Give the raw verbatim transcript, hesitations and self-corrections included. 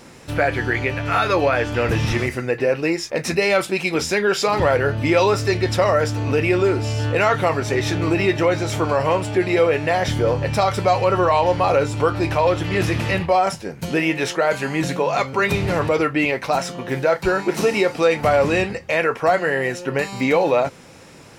Patrick Regan, otherwise known as Jimmy from the Deadlies, and today I'm speaking with singer-songwriter, violist, and guitarist Lydia Luce. In our conversation, Lydia joins us from her home studio in Nashville and talks about one of her alma maters, Berklee College of Music in Boston. Lydia describes her musical upbringing, her mother being a classical conductor, with Lydia playing violin and her primary instrument, viola.